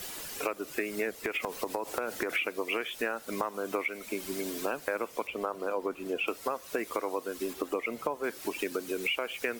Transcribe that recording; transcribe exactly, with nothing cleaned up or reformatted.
Tradycyjnie pierwszą sobotę, pierwszego września, mamy dożynki gminne. Rozpoczynamy o godzinie szesnastej, korowodem wieńców dożynkowych, później będzie msza święta.